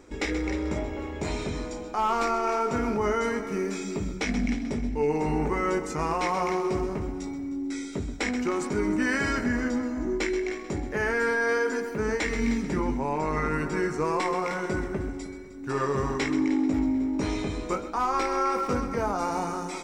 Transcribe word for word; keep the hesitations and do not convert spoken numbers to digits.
I've been working overtime just to give you everything your heart desires, girl. But I forgot